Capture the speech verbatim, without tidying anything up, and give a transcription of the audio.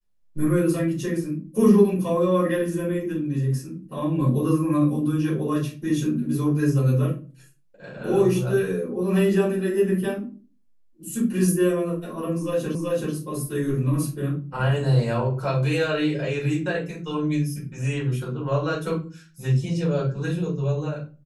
Mehmet'e sen gideceksin. Koş oğlum kavga var gel izlemeye gidelim diyeceksin. Tamam mı? O da zaten ondan önce olay çıktığı için biz oradayız zanneder. O Allah. işte onun heyecanıyla gelirken sürpriz diye hemen aramızda açarız, açarız pastayı görün. Nasıl ya? Aynen ya, o kavgayı ayır, ayırayım derken doğum günü sürprizi yemiş oldu. Valla çok zekice ve akıllıca oldu. Valla